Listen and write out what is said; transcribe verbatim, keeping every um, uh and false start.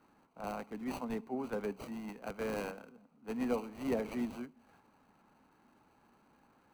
euh, que lui et son épouse avaient, dit, avaient donné leur vie à Jésus.